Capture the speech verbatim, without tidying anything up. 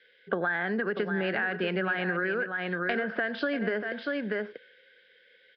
blend, which blend, is made out of dandelion root. Dandelion root. And essentially and this, essentially this